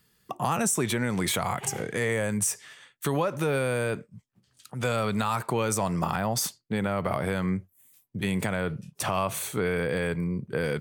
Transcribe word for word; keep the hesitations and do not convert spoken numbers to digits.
honestly genuinely shocked. And for what the the knock was on Miles, you know, about him being kind of tough and uh,